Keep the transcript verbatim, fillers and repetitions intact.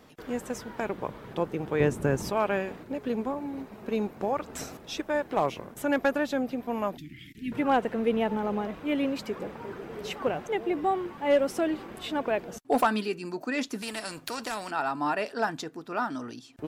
Este superbă. Tot timpul este soare, ne plimbăm prin port și pe plajă. Să ne petrecem timpul în natură. E prima dată când vin iarna la mare. E liniștită și curat. Ne plimbăm, aerosoli și înapoi acasă. O familie din București vine întotdeauna la mare la începutul anului.